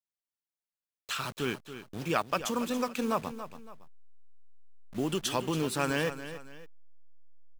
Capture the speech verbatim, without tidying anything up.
다들 우리 아빠처럼 생각했나봐. 모두 접은 우산을